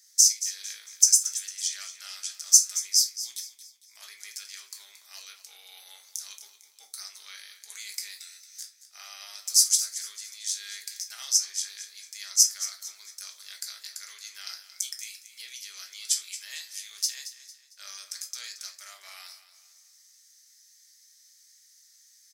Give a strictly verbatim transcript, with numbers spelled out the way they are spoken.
si, kde cesta nevedí žiadna, že tam sa tam ísť buď malým lietadielkom, alebo, alebo po kanoe, po rieke. A to sú už také rodiny, že keď naozaj, že indiánska komunita alebo nejaká, nejaká rodina nikdy nevidela niečo iné v živote, tak to je tá pravá